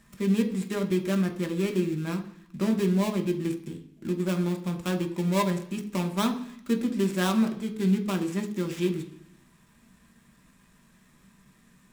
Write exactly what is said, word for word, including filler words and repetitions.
traîné plusieurs dégâts matériels et humains, dont des morts et des blessés. Le gouvernement central des Comores insiste en vain que toutes les armes détenues par les insurgés